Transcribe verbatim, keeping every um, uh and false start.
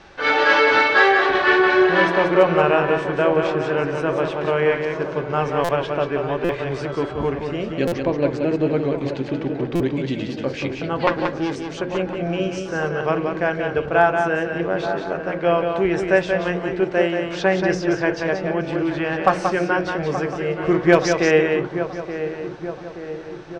Jest ogromna radość, udało się zrealizować projekt pod nazwą Warsztaty Młodych Muzyków Kurki. Janusz Pawlak z Narodowego Instytutu Kultury i Dziedzictwa Wsi. Nowogród jest przepięknym miejscem, warunkami do pracy i właśnie dlatego tu jesteśmy i tutaj wszędzie słychać, jak młodzi ludzie, pasjonaci muzyki kurpiowskiej.